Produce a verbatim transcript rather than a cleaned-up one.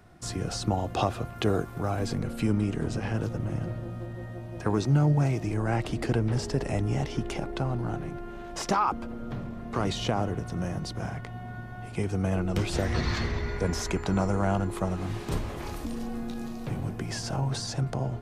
See a small puff of dirt rising a few meters ahead of the man. There was no way the Iraqi could have missed it, and yet he kept on running. "Stop!" Price shouted at the man's back. He gave the man another second, then skipped another round in front of him. It would be so simple